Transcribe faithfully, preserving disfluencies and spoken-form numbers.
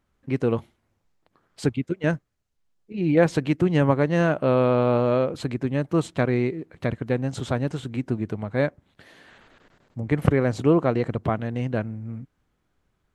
gitu loh. Segitunya. Iya, segitunya. Makanya eh, segitunya tuh cari cari kerjaan yang susahnya tuh segitu gitu. Makanya mungkin freelance dulu kali ya ke depannya nih dan